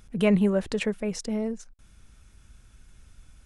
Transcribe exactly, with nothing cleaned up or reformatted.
Again he lifted her face to his.